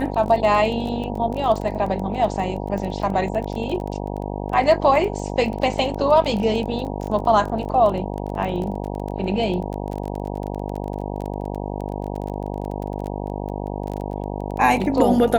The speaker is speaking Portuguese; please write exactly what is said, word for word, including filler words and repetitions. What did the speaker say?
trabalhar em home office, né? Que eu trabalho em home office. Aí eu fazia os trabalhos aqui. Aí depois pensei em tu, amiga, e vim, vou falar com a Nicole. Aí me liguei. Ai, E que tu? bom botar